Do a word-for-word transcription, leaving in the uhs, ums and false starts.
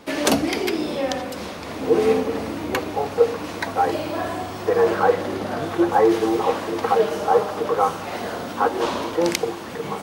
Eisen auf den Kaltzeit gebracht, hat es diesen Punkt gemacht.